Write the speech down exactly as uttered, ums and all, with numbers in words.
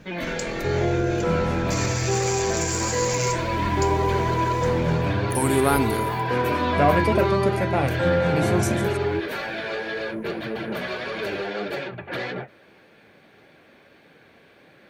Orlando. Alors mettons t'as le temps de te préparer. Mais faut aussi...